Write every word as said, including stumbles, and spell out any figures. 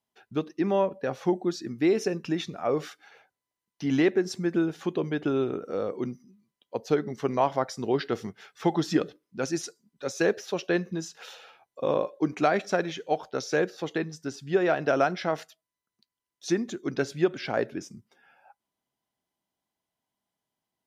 wird immer der Fokus im Wesentlichen auf die Lebensmittel, Futtermittel äh, und Erzeugung von nachwachsenden Rohstoffen fokussiert. Das ist das Selbstverständnis äh, und gleichzeitig auch das Selbstverständnis, dass wir ja in der Landschaft sind und dass wir Bescheid wissen.